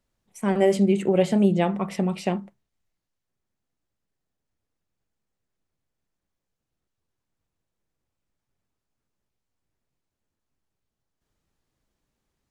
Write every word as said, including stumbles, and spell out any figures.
Senle de şimdi hiç uğraşamayacağım akşam akşam.